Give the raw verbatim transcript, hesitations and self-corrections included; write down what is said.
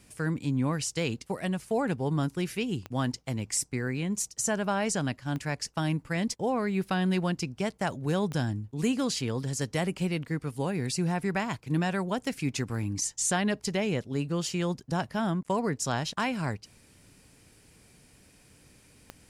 firm in your state for an affordable monthly fee. Want an experienced set of eyes on a contract's fine print, or you finally want to get that will done? Legal Shield has a dedicated group of lawyers who have your back, no matter what the future brings. Sign up today at LegalShield.com forward slash iHeart.